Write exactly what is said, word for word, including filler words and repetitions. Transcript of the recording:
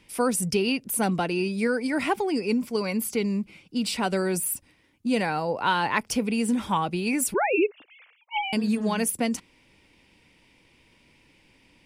first date somebody, you're you're heavily influenced in each other's, you know, uh, activities and hobbies. Right. And you want to spend time.